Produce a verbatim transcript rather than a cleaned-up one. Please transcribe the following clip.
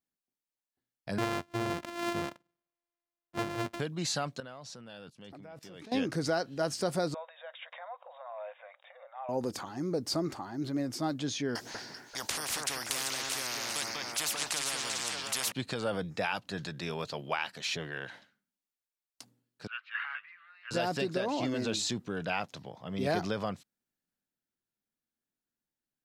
And there could be something else in there that's making that's me feel like shit. Because that, that stuff has all these extra chemicals and all, I think, too. Not all the time, but sometimes. I mean, it's not just your, your perfect organic... Uh, but, but just, because I've, just because I've adapted to deal with a whack of sugar... Because I think that humans I mean, are super adaptable. I mean, yeah. you could live on